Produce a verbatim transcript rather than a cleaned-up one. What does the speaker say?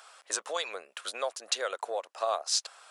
His appointment was not until a quarter past.